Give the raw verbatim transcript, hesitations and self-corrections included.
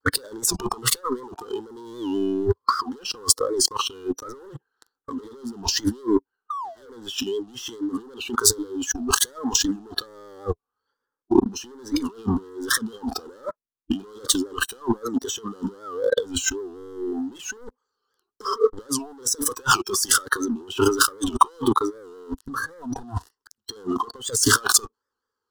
אוקיי, אני אספר את המשתה, אם אני שומע שעשתה, אני אשמח שתעזור לי. הבגלל הזה מושיבים, איזושהי מישהי, מביאים אנשים כזה לאיזשהו מחקר, מושיבים אותה, מושיבים איזה גברת באיזה חדר המתנה, היא לא יודעת שזה המחקר, ואז מתיישב לידה איזשהו מישהו, ואז הוא מנסה לפתח יותר שיחה כזה, במשך איזה חמש דקות או כזה, מחר המתנה. כן, וכל פעם שהשיחה קצת